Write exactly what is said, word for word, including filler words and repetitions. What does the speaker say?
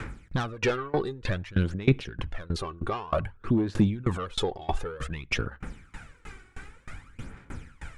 Now, the general intention of nature depends on God, who is the universal author of nature.